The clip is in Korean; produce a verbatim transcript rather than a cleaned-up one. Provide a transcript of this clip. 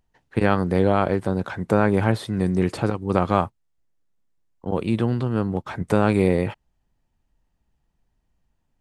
그냥 내가 일단은 간단하게 할 수 있는 일 찾아보다가 어, 이 정도면 뭐 간단하게